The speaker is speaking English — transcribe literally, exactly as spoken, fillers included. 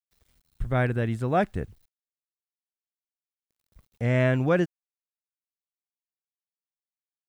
provided that he's elected. And what is